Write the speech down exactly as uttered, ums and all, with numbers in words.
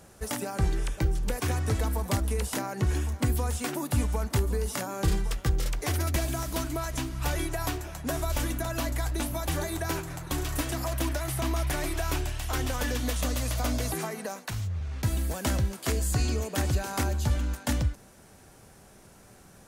Better take her for vacation before she put you on probation. If you get a good match, hide her. Never treat her like a dispatch rider. Teach her how to dance on Al-Qaeda, and always make sure you stand beside her. When I'm K C O Bajaj.